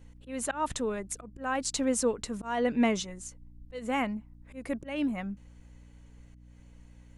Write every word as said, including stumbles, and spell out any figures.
He was afterwards obliged to resort to violent measures, but then, who could blame him?